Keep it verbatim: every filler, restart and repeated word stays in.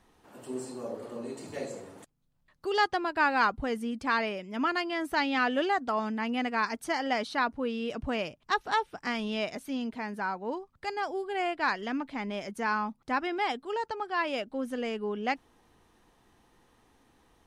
အကျိုးစီးပွားကိုတော်တော်လေးထိခိုက်စေတယ်ကုလသမဂ္ဂကဖွဲ့စည်းထားတဲ့မြန်မာနိုင်ငံဆိုင်ရာလွတ်လပ်သောနိုင်ငံတကာအချက်အလက်ရှာဖွေရေးအဖွဲ့ အက်ဖ် အက်ဖ် အန် ရဲ့အစီရင်ခံစာကိုကနဦးကလေးကလက်မခံတဲ့အကြောင်းဒါပေမဲ့ကုလသမဂ္ဂရဲ့ကိုယ်စားလှယ်ကိုလက်